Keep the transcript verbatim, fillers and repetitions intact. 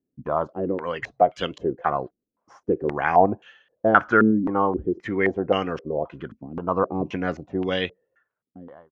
does. I don't really expect him to kind of stick around after, you know, his two ways are done, or if Milwaukee can find another option as a two way. I, I